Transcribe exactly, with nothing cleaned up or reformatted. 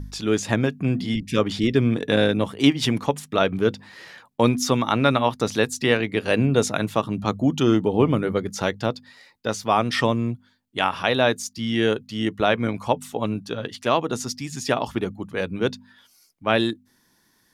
Lewis Hamilton, die, glaube ich, jedem, äh, noch ewig im Kopf bleiben wird. Und zum anderen auch das letztjährige Rennen, das einfach ein paar gute Überholmanöver gezeigt hat. Das waren schon, ja, Highlights, die die bleiben im Kopf und, äh, ich glaube, dass es dieses Jahr auch wieder gut werden wird, weil